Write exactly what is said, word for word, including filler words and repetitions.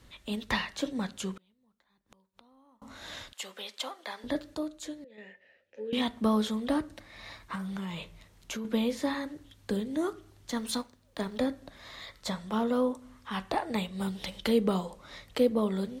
Én tả trước mặt chú bé một hạt bầu to. Chú bé chọn đám đất tốt trước nhà, vùi hạt bầu xuống đất. Hàng ngày chú bé ra tưới nước, chăm sóc đám đất. Chẳng bao lâu hạt đã nảy mầm thành cây bầu. Cây bầu lớn